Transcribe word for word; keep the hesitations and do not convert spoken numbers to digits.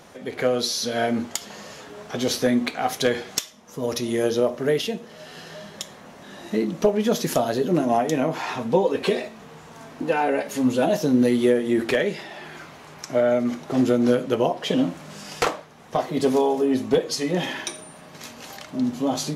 because um, I just think after forty years of operation it probably justifies it, doesn't it? Like, you know, I've bought the kit direct from Zenith in the uh, U K. Um, comes in the, the box, you know, packet of all these bits here and plastic